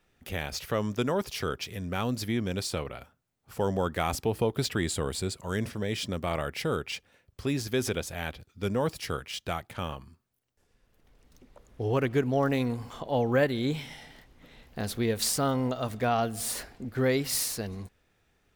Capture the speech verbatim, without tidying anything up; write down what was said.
Cast from the North Church in Mounds View, Minnesota. For more gospel-focused resources or information about our church, please visit us at the north church dot com. Well, what a good morning already, as we have sung of God's grace and